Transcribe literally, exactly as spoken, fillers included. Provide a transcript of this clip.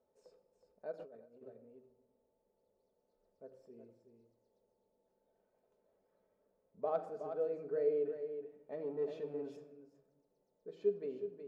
That's what I need. I need. Let's see. Box of civilian grade ammunition. This should be.